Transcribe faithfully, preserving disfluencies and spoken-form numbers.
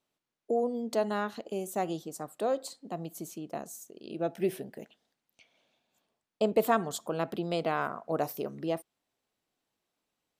Und danach äh, sage ich es auf Deutsch, damit Sie, Sie das überprüfen können. Empezamos con la primera oración.